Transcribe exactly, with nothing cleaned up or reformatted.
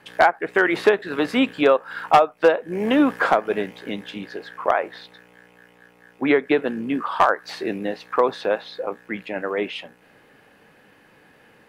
chapter thirty-six of Ezekiel, of the new covenant in Jesus Christ. We are given new hearts in this process of regeneration.